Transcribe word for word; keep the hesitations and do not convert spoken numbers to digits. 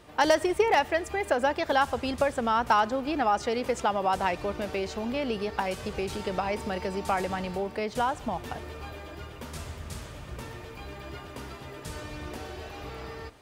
अल-असीसी reference में सजा के खिलाफ अपील पर समाअत आज होगी। नवाज शरीफ इस्लामाबाद हाई कोर्ट में पेश होंगे। लीगी कायद की पेशी के बायस मरकजी पार्लिमानी बोर्ड का इजलास मौखर।